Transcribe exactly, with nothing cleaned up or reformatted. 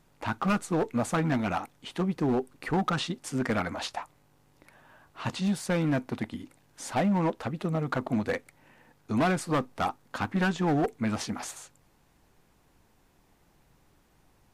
托発をなさりながら人々を強化し続けられました。はちじゅっさいになった時、最後の旅となる覚悟で生まれ育ったカピラ城を目指します。